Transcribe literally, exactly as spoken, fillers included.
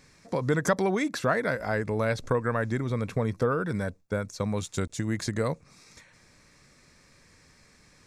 Well, it's been a couple of weeks, right? I, I the last program I did was on the twenty-third, and that that's almost uh, two weeks ago.